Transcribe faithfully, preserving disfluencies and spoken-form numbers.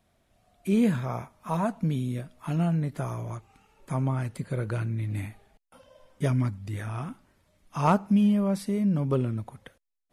ඒහා ආත්මීය අනන්‍යතාවක් තමා ඇති කරගන්නේ නැහැ. යමක් දිහා ආත්මීය වශයෙන් නොබලනකොට